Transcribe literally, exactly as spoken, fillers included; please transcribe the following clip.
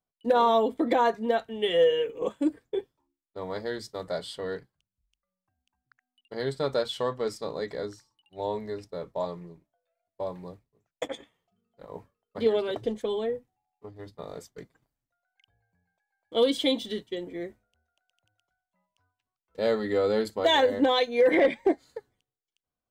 No, forgot. No, no. No, my hair's not that short. My hair's not that short, but it's not like as long as that bottom, bottom left. No. Do you want a controller? My hair's not that big. Always change it to ginger. There we go. There's my that hair. That is not your hair.